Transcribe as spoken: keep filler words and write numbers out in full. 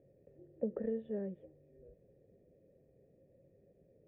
угрожай